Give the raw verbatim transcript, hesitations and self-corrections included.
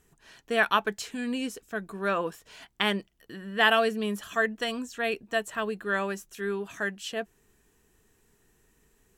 They are opportunities for growth. And that always means hard things, right? That's how we grow, is through hardship.